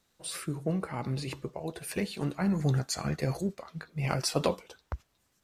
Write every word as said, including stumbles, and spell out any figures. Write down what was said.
Ausführung haben sich bebaute Fläche und Einwohnerzahl der Ruhbank mehr als verdoppelt.